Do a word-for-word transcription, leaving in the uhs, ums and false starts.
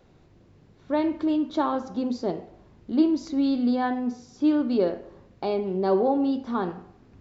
Franklin Charles Gimson Lim Swee Lian Sylvia and Naomi Tan